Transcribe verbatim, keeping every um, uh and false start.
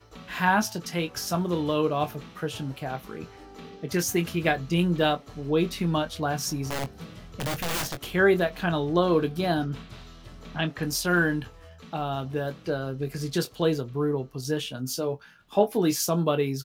has to take some of the load off of Christian McCaffrey. I just think he got dinged up way too much last season. And if he has to carry that kind of load again, I'm concerned uh, that uh, because he just plays a brutal position. So hopefully somebody's